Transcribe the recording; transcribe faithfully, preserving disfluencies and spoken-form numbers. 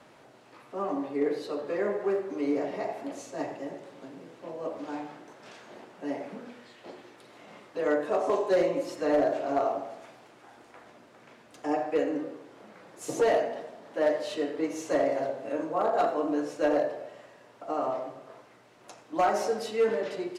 phone here, so bear with me a half a second. Let me pull up my thing. There are a couple things that uh, have been said that should be said, and one of them is that uh, Licensed Unity